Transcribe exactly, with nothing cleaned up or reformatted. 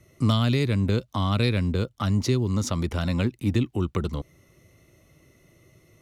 നാല് രണ്ട് ആറ് രണ്ട് അഞ്ച് ഒന്ന് സംവിധാനങ്ങൾ ഇതിൽ ഉൾപ്പെടുന്നു.